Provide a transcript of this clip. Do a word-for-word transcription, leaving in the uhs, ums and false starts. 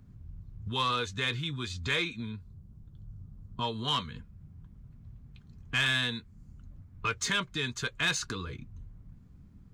was that he was dating a woman and attempting to escalate.